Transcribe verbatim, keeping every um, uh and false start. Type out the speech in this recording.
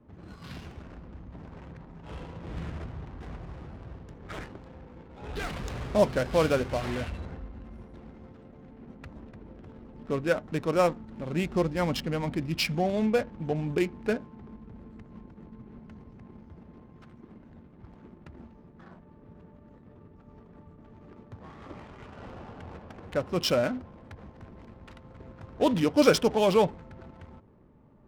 Ok, fuori dalle palle. Ricordia ricordia ricordiamoci che abbiamo anche dieci bombe, bombette. Cazzo c'è? Oddio, cos'è sto coso?